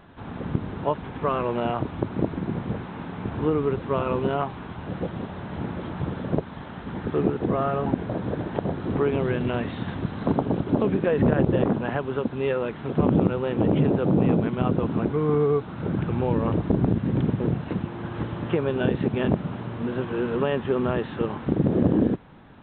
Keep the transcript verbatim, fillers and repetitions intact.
Off the throttle now. A little bit of throttle now. A little bit of throttle. Bring her in nice. Hope you guys got that, because my head was up in the air. Like sometimes when I land, my chin's up in the air, my mouth open like, oh, the moron. Came in nice again. It lands real nice, so.